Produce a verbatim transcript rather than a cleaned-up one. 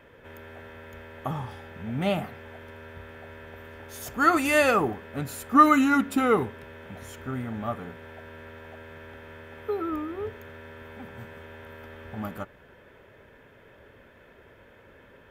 Oh, man. Screw you! And screw you too! And screw your mother. Oh my god.